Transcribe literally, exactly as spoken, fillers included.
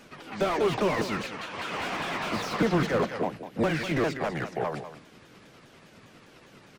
That was close. Skipper's got a point. What did you guys come here for?